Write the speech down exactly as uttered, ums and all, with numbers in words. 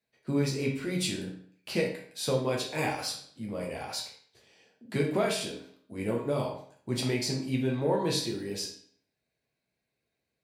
who is a preacher, kick so much ass, you might ask? Good question. We don't know, which makes him even more mysterious